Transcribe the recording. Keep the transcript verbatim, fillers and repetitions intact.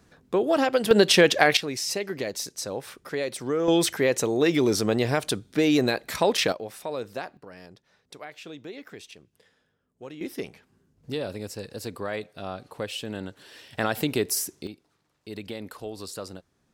But what happens when the church actually segregates itself, creates rules, creates a legalism, and you have to be in that culture or follow that brand to actually be a Christian? What do you think? Yeah, I think that's a that's a great uh, question, and and I think it's it, it again calls us, doesn't it,